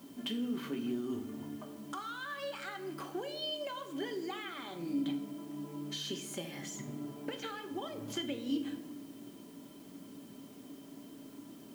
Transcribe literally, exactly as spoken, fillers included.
do for you? I am queen of the land, she says. But I want to be